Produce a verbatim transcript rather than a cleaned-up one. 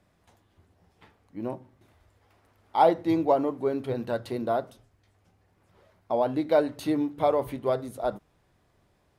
You know, I think we're not going to entertain that. Our legal team, part of it, what is advised.